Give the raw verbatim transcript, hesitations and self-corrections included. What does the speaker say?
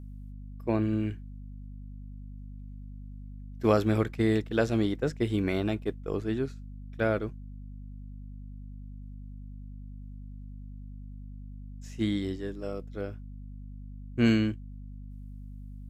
con... Tú vas mejor que, que las amiguitas, que Jimena, que todos ellos. Claro. Sí, ella es la otra. Mm,